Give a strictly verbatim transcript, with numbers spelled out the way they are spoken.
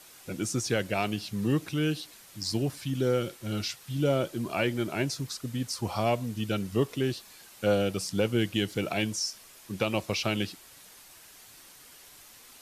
dann ist es ja gar nicht möglich, so viele äh, Spieler im eigenen Einzugsgebiet zu haben, die dann wirklich äh, das Level G F L eins und dann auch wahrscheinlich